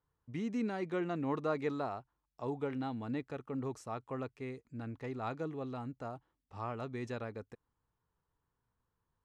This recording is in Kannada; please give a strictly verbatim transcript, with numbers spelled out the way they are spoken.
ಬೀದಿ ನಾಯಿಗಳ್ನ ನೋಡ್ದಾಗೆಲ್ಲ ಅವುಗಳ್ನ ಮನೆಗ್ ಕರ್ಕೊಂಡ್ಹೋಗ್ ಸಾಕ್ಕೊಳಕ್ಕೆ ನನ್ ಕೈಲ್ ಆಗಲ್ವಲ ಅಂತ ಭಾಳ ಬೇಜಾರಾಗತ್ತೆ.